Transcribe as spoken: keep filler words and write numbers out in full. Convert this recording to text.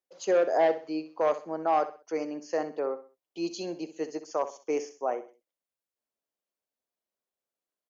lectured at the Cosmonaut Training Center, teaching the physics of spaceflight.